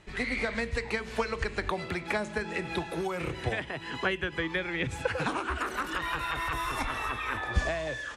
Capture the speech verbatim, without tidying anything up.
Típicamente, ¿qué fue lo que te complicaste en, en tu cuerpo? Maite, estoy nervioso. eh.